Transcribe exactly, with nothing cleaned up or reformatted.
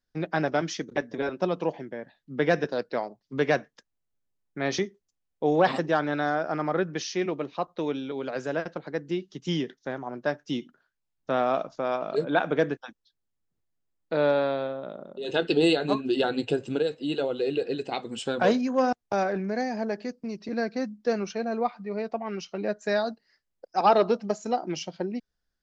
انا بمشي بجد بجد، انت لا تروح امبارح بجد، تعبت يا عمر بجد. ماشي. وواحد يعني انا انا مريت بالشيل وبالحط وال- والعزلات والحاجات دي كتير، فاهم، عملتها كتير. ف فلا بجد تعبت. يعني اه... تعبت بايه يعني؟ آه، يعني كانت المرايه تقيله ولا ايه اللي إيه اللي تعبك؟ مش فاهم برضه. ايوه، المرايه هلكتني، تقيله جدا وشايلها لوحدي، وهي طبعا مش خليها تساعد. عرضت بس لا مش هخليك.